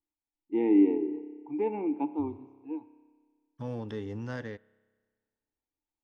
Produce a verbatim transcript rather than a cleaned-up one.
예예예. 군대는 갔다 오셨어요? 어 네. 옛날에